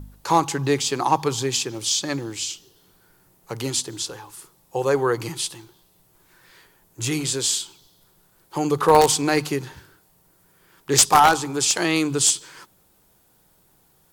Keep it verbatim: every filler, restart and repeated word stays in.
contradiction, opposition of sinners against himself. Oh, they were against him. Jesus on the cross naked, despising the shame, the,